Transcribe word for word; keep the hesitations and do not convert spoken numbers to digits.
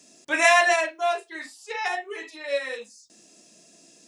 Banana and mustard sandwiches!